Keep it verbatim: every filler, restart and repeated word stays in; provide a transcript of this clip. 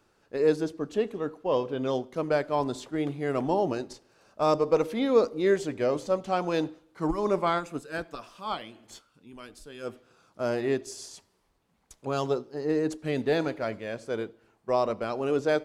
is this particular quote, and it'll come back on the screen here in a moment. Uh, but, but a few years ago, sometime when coronavirus was at the height, you might say, of uh, its, well, the, its pandemic, I guess, that it brought about, when it was at